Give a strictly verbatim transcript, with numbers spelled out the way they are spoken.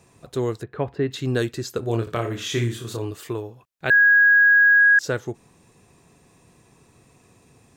At the door of the cottage, he noticed that one of Barry's shoes was on the floor, and several